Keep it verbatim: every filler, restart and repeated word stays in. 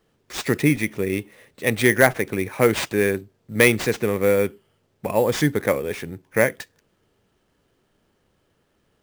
strategically and geographically host the main system of a, well, a super coalition, correct?